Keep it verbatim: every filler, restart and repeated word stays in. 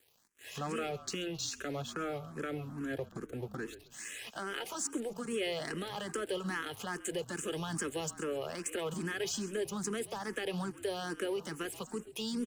Laura cinci kamasha gram aeroport în București. A fost cu bucurie mare, toată lumea a aflat de performanța voastră extraordinară și vă mulțumesc tare, tare mult că, uite, v-ați făcut timp